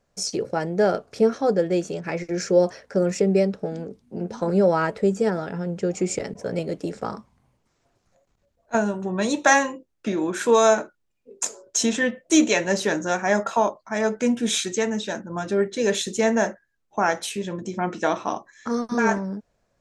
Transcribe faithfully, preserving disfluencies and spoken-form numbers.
喜欢的偏好的类型，还是说可能身边同嗯朋友啊推荐了，然后你就去选择那个地方？嗯，我们一般比如说，其实地点的选择还要靠还要根据时间的选择嘛，就是这个时间的话去什么地方比较好。那哦，